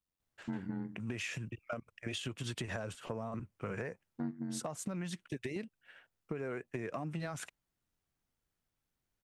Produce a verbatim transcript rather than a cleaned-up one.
Hı hı. beş yüz bilmem Electricity Health falan böyle. Hı hı. Aslında müzik de değil. Böyle e, ambiyans